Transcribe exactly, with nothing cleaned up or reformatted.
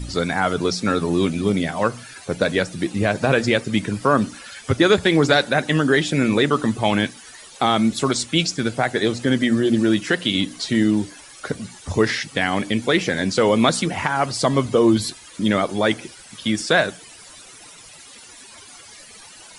an avid listener of the Loonie Hour, but that has to be yeah, that has yet to be confirmed. But the other thing was that that immigration and labor component um, sort of speaks to the fact that it was going to be really, really tricky to push down inflation. And so unless you have some of those, you know, like Keith said,